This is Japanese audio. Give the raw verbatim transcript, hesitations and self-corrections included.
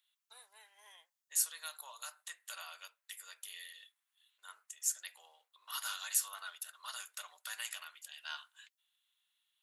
うんうんうん、でそれがこう上がってったら上がっていくだけなんていうんですかね、こうまだ上がりそうだなみたいな、まだ売ったらもったいないかなみたいな